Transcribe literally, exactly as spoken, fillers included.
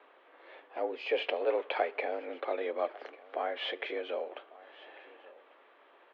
I was just a little tycoon, probably about five, six years old.